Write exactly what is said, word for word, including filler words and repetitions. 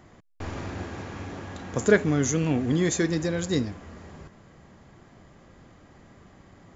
поздравь мою жену у нее сегодня день рождения